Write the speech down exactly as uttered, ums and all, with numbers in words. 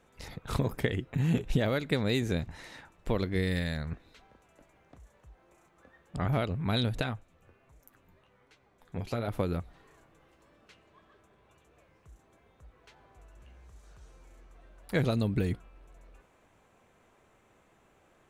Ok, y a ver qué me dice. Porque... A ver, mal no está. Mostrar la foto. Es random play.